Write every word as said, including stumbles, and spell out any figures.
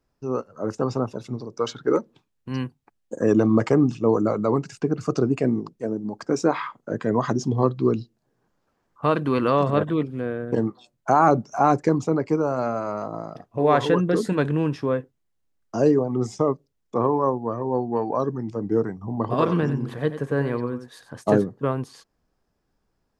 عرفتها مثلا في ألفين وتلتاشر كده. امم آه، لما كان لو لو, لو انت تفتكر الفتره دي كان كان المكتسح آه، كان واحد اسمه هاردويل. هاردويل اه آه، هاردويل آه، كان قعد قعد كام سنه كده. هو هو هو عشان التوب. بس مجنون شويه. ايوه بالظبط. هو وهو وارمن فان بيورن هم هم ارمن في حته تانية برضه. ستيف ايوه فرانس.